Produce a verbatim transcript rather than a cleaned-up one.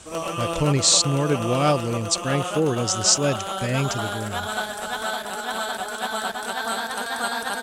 My pony snorted wildly and sprang forward as the sledge banged to the ground.